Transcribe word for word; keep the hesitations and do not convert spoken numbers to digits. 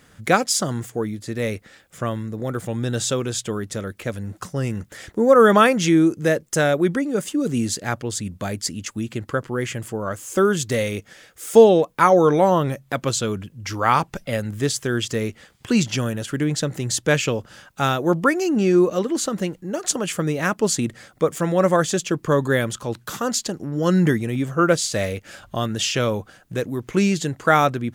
Got some for you today from the wonderful Minnesota storyteller Kevin Kling. We want to remind you that uh, we bring you a few of these Appleseed Bites each week in preparation for our Thursday full hour-long episode drop. And this Thursday, please join us. We're doing something special. Uh, we're bringing you a little something, not so much from the Appleseed, but from one of our sister programs called Constant Wonder. You know, you've heard us say on the show that we're pleased and proud to be